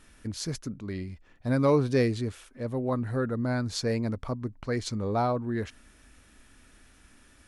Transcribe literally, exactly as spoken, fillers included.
insistently, and in those days, if ever one heard a man saying in a public place in a loud reassurance,